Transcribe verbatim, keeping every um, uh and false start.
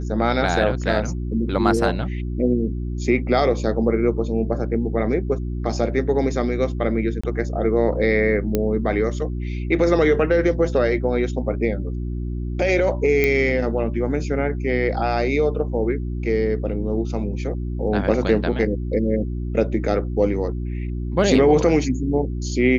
semana. Claro, o sea, claro. Lo más sano. En, sí, claro, se ha convertido pues en un pasatiempo para mí, pues pasar tiempo con mis amigos para mí yo siento que es algo eh, muy valioso y pues la mayor parte del tiempo estoy ahí con ellos compartiendo. Pero, eh, bueno, te iba a mencionar que hay otro hobby que para mí me gusta mucho, o un pasatiempo que es eh, practicar voleibol. Voleibol. Sí me gusta muchísimo, sí,